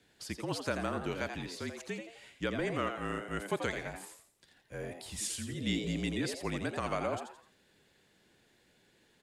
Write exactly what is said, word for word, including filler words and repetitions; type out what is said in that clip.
C'est constamment de rappeler ça. Écoutez, il y a même un, un, un photographe euh, qui suit les, les ministres pour les mettre en valeur.